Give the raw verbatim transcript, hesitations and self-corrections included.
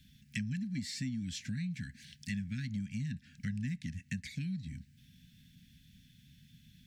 And when did we see you a stranger and invite you in, or naked and clothe you?